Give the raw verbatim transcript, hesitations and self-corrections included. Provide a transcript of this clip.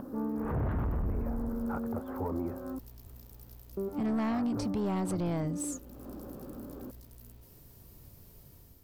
and allowing it to be as it is.